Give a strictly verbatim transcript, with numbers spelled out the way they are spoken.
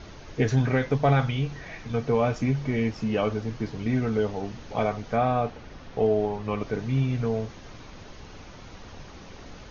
Es un reto para mí, no te voy a decir que si a veces empiezo un libro, lo dejo a la mitad o no lo termino.